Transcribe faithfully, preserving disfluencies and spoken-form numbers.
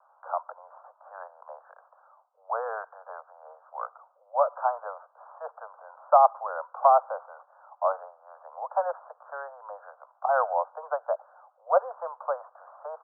companies' security measures? Where do their V As work? What kind of systems and software and processes are they using? What kind of security measures and firewalls, things like that? What is in place to safeguard